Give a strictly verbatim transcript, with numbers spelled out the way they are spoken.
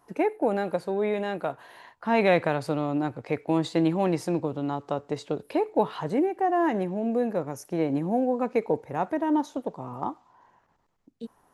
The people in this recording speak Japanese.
結構なんかそういうなんか海外からそのなんか結婚して日本に住むことになったって人結構初めから日本文化が好きで日本語が結構ペラペラな人とか